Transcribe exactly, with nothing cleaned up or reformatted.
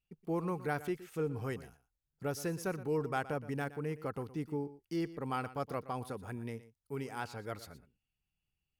Pornographic film होइन र sensor बोर्डबाट बिना कुनै कटौतीको ए प्रमाणपत्र पाउँछ भन्ने उनी आशा गर्छन्।